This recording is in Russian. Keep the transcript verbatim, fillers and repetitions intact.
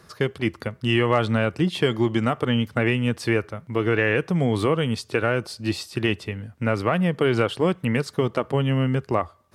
плитка. Ее важное отличие — глубина проникновения цвета. Благодаря этому узоры не стираются десятилетиями. Название произошло от немецкого топонима Метлах.